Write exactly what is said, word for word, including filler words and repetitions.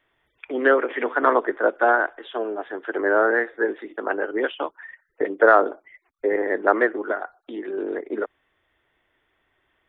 Un neurocirujano lo que trata son las enfermedades del sistema nervioso central, eh, la médula y, el, y los